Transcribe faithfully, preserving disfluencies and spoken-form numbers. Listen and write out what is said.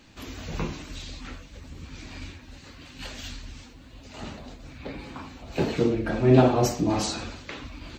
Pentru mică mâine la asta masă.